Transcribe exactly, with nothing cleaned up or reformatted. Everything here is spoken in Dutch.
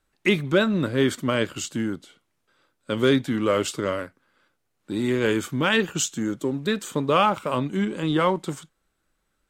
Ik ben heeft mij gestuurd. En weet u, luisteraar, de Heer heeft mij gestuurd om dit vandaag aan u en jou te vertellen.